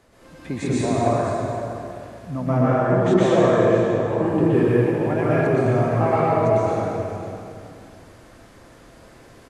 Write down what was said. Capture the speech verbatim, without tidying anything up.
peace of mind. No matter who started it, or who did it, or when it was done, how it was done.